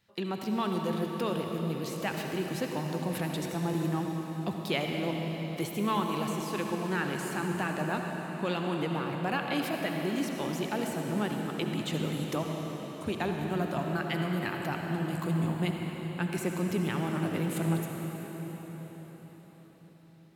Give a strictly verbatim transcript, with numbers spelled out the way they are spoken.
Il matrimonio del rettore dell'Università Federico secondo con Francesca Marino. Occhiello. Testimoni l'assessore comunale Sant'Agata con la moglie Barbara e i fratelli degli sposi Alessandro Marino e Bice Lorito. Qui almeno la donna è nominata nome e cognome, anche se continuiamo a non avere informazioni.